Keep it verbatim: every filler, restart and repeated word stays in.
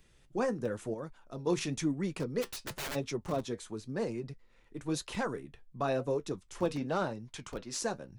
When, therefore, a motion to recommit the financial projects was made, it was carried by a vote of twenty-nine to twenty-seven.